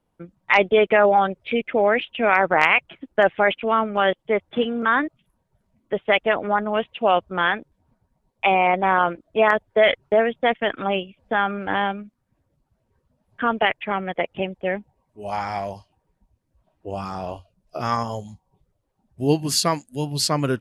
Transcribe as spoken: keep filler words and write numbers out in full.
I did go on two tours to Iraq. The first one was fifteen months. The second one was twelve months. And, um, yeah, th- there was definitely some um, combat trauma that came through. Wow. Wow. Um, what was some, what was some of the